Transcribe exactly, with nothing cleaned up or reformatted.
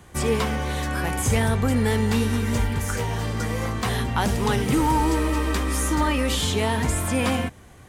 Хотя бы на миг отмолю свое счастье.